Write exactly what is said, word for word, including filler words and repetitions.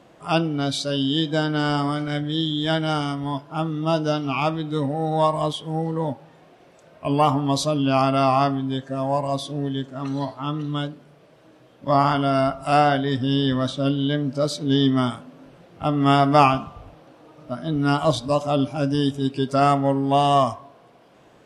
أن سيدنا ونبينا محمدًا عبده ورسوله. اللهم صل على عبدك ورسولك محمد وعلى آله وسلم تسليما. أما بعد، فإن أصدق الحديث كتاب الله،